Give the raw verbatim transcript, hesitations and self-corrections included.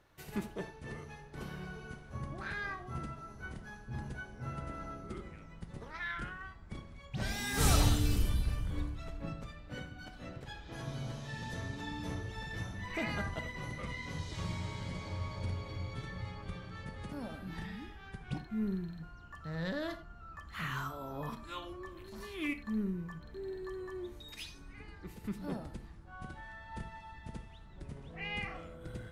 Hmm. Huh? How? Hmm. Oh.